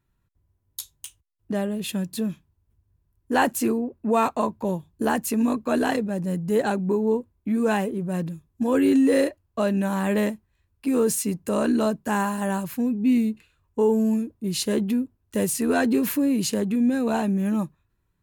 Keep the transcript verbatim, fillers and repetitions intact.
Direction two. Láti wa ọkọ̀ láti Mọ́kọ́lá Ìbàdàn dé Agbowó U I Ìbàdàn, mórí lé ọ̀nà ààrẹ kí o sì tọ́ lọ tààrà fún bíi ogún ìṣẹ́jú, tẹ̀síwájú fún ìṣẹ́jú mẹ́wàá mìíràn.